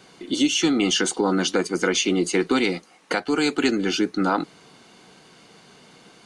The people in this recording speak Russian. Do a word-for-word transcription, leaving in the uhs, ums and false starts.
еще меньше склонны ждать возвращения территории, которая принадлежит нам.